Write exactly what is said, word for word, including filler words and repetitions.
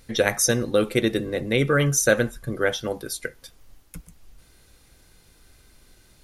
Jackson, located in the neighboring seventh Congressional District.